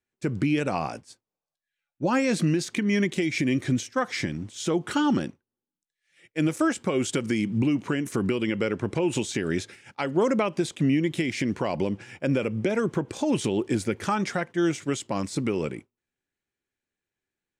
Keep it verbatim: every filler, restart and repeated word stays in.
to be at odds? Why is miscommunication in construction so common? In the first post of the Blueprint for Building a Better Proposal series, I wrote about this communication problem and that a better proposal is the contractor's responsibility.